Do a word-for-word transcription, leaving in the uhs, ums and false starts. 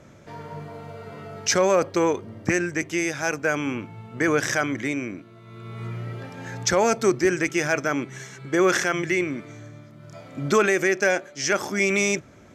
چاوا تو دل دکی هر دم به خملین چاوا تو دل دکی هر دم به خملین دو لویتا جخوینی